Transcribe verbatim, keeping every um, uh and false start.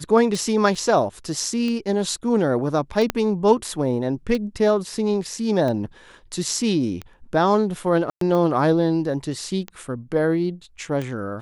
was going to see myself, to sea in a schooner with a piping boatswain and pig-tailed singing seamen, to sea, bound for an unknown island and to seek for buried treasure.